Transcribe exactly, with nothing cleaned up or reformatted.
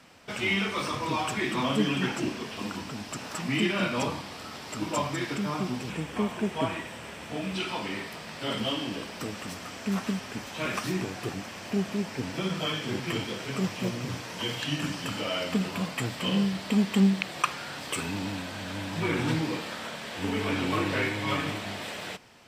มีแล้วก็สัปหลาดที่ทำให้เราพูดกับตำรวจมีแน่นอนผู้วางแผนการถูกไว้ผมจะเข้าไปแค่นั้นเลยใช่สิแล้วทำไมถึงเกิดจากเป็นคนยังคิดสีแดงไม่รู้เลยไม่ว่าจะมั่นใจไหม